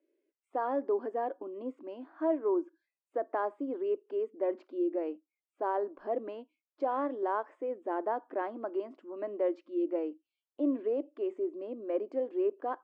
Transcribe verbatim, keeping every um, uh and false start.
साल दो हज़ार उन्नीस में हर रोज सतासी रेप केस दर्ज किए गए। साल भर में चार लाख से ज़्यादा क्राइम अगेंस्ट वुमेन दर्ज किए गए। इन रेप केसेस में मैरिटल रेप का